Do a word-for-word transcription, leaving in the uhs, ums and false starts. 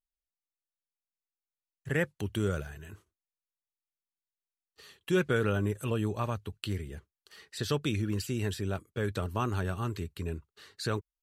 Repputyöläinen. Työpöydälläni lojuu avattu kirja. Se sopii hyvin siihen, sillä pöytä on vanha ja antiikkinen. Se on